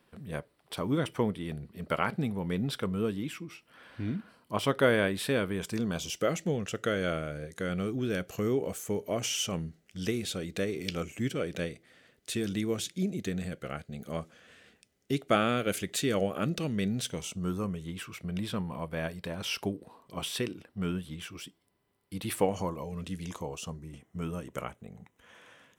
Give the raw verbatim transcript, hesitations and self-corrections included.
Jeg tager udgangspunkt i en, en beretning, hvor mennesker møder Jesus, mm. og så gør jeg især ved at stille en masse spørgsmål, så gør jeg, gør jeg noget ud af at prøve at få os, som læser i dag eller lytter i dag, til at leve os ind i denne her beretning, og ikke bare reflektere over andre menneskers møder med Jesus, men ligesom at være i deres sko og selv møde Jesus i de forhold og under de vilkår, som vi møder i beretningen.